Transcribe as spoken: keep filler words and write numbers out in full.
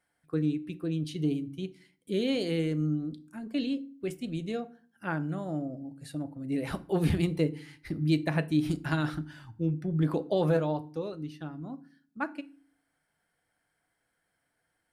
Piccoli piccoli incidenti e, ehm, anche lì questi video hanno che sono, come dire, ovviamente vietati a un pubblico over otto diciamo, ma che